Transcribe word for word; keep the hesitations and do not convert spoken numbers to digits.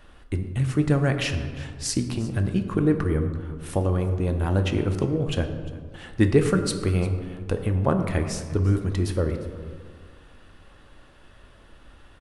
in every direction, seeking an equilibrium following the analogy of the water. The difference being that in one case the movement is very